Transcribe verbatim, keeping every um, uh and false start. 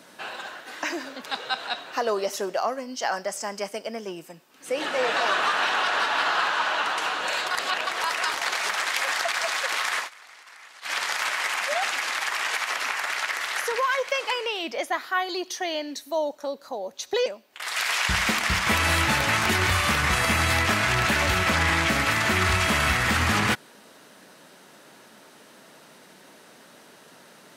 Hello, you're through to Orange. I understand you're thinking of leaving. See, there you go. So what I think I need is a highly trained vocal coach. Please.